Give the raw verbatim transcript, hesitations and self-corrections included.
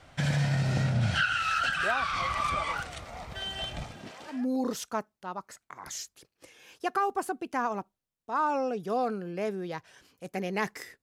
Ja murskattavaksi asti. Ja kaupassa pitää olla paljon levyjä, että ne näkyy.